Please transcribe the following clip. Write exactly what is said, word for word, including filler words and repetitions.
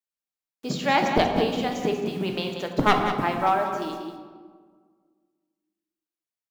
He stressed that patient safety remains the top priority.